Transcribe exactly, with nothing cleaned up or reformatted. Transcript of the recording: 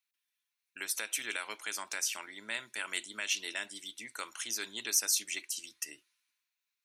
Le statut de la représentation lui-même permet d'imaginer l'individu comme prisonnier de sa subjectivité.